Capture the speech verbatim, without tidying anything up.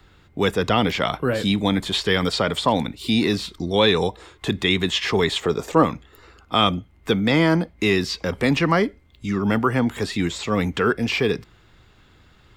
with Adonijah. Right. He wanted to stay on the side of Solomon. He is loyal to David's choice for the throne. Um, the man is a Benjamite. You remember him because he was throwing dirt and shit at